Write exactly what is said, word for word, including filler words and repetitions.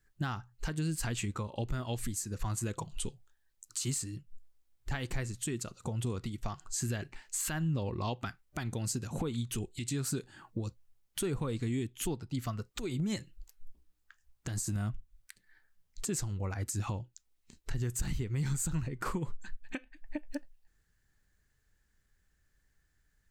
那他就是采取一个 Open Office 的方式在工作。其实他一开始最早的工作的地方是在三楼老板办公室的会议桌，也就是我最后一个月坐的地方的对面。但是呢，自从我来之后，他就再也没有上来过。